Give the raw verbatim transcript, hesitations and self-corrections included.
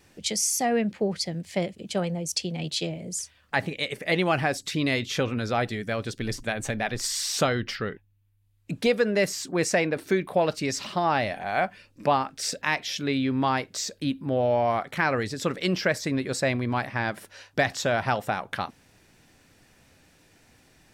which is so important for during those teenage years. I think if anyone has teenage children as I do, they'll just be listening to that and saying that is so true. Given this, we're saying that food quality is higher, but actually you might eat more calories. It's sort of interesting that you're saying we might have better health outcome.